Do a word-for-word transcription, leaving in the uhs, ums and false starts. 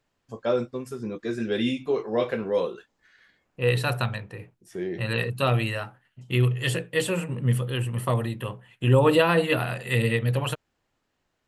enfocado entonces en lo que es el verídico rock and roll. Exactamente, Sí. eh, toda vida. Y eso, eso es mi, fa- es mi favorito. Y luego ya hay, eh, metemos